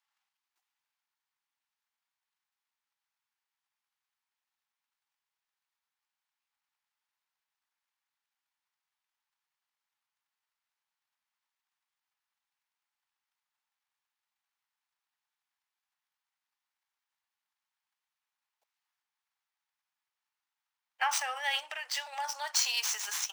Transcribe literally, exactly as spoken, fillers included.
Nossa, eu lembro de umas notícias, assim,